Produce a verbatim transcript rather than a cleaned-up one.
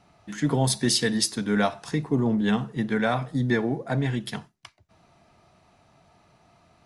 Les plus grands spécialistes de l'art précolombien et de l'art ibéro-américain.